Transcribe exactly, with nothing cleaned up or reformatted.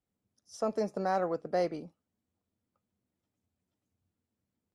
Something's the matter with the baby.